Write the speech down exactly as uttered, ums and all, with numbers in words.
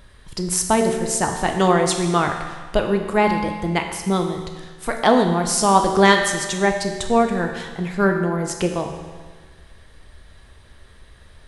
in spite of herself at Nora's remark, but regretted it the next moment, for Eleanor saw the glances directed toward her and heard Nora's giggle.